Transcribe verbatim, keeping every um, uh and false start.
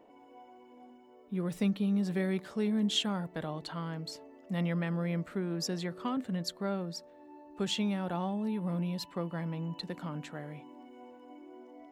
Your thinking is very clear and sharp at all times, and your memory improves as your confidence grows, pushing out all erroneous programming to the contrary.